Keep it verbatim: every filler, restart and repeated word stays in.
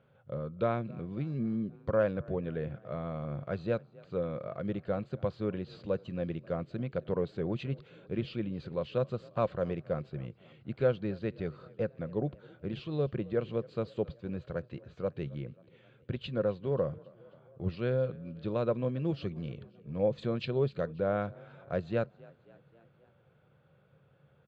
Э, Да, вы н- правильно поняли. А, Азиат, э, американцы поссорились с латиноамериканцами, которые, в свою очередь, решили не соглашаться с афроамериканцами. И каждая из этих этногрупп решила придерживаться собственной страте- стратегии. Причина раздора уже дела давно минувших дней, но все началось, когда азиат